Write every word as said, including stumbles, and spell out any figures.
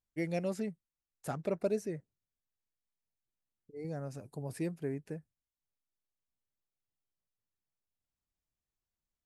¿Quién ganó, sí? Sampras parece. Sí, ganó, Sa- como siempre, ¿viste?